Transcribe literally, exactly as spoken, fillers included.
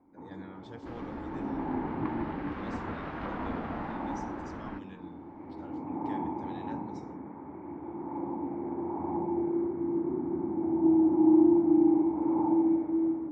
يعني انا شايف هو الوحيد اللي مثلا الناس بتسمعه من ال... مش عارف من كام الثمانينات مثلا.